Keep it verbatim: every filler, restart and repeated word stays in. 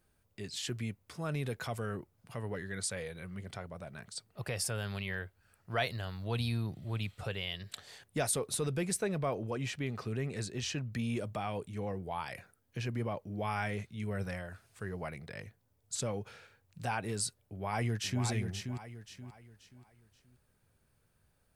it should be plenty to cover cover what you're going to say, and, and we can talk about that next. Okay, so then when you're writing them, what do you what do you put in? Yeah, so so the biggest thing about what you should be including is it should be about your why. It should be about why you are there for your wedding day. So that is why you're choosing. Why you're, choo- why you're choosing.